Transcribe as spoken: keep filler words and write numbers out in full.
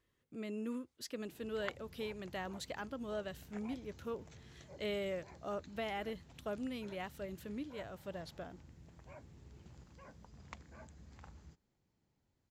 Men nu skal man finde ud af, okay, men der er måske andre måder at være familie på. Øh, og hvad er det, drømmen egentlig er for en familie og for deres børn?